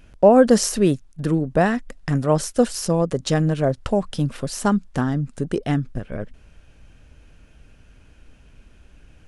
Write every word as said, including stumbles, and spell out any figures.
All the suite drew back, and Rostov saw the general talking for some time to the emperor.